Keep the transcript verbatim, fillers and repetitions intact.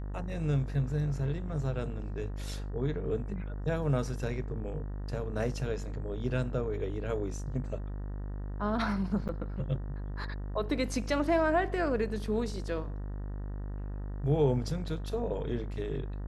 아내는 평생 살림만 살았는데 오히려 은퇴, 은퇴하고 나서 자기도 뭐 저하고 나이 차가 있으니까 뭐 일한다고 얘가 일하고 있습니다. 아, 어떻게 직장 생활 할 때가 그래도 좋으시죠? 뭐 엄청 좋죠. 이렇게